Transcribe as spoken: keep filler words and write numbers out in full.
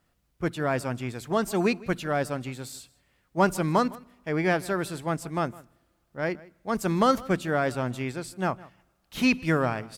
put your eyes on Jesus. Once a week, put your eyes on Jesus. Once a month, hey, we have services once a month, right? Once a month, put your eyes on Jesus. No, keep your eyes